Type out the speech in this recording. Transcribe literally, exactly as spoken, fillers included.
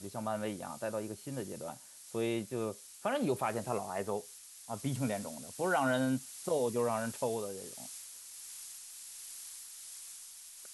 就像漫威一样带到一个新的阶段，所以就反正你就发现他老挨揍啊，鼻青脸肿的，不是让人揍就让人抽的这种。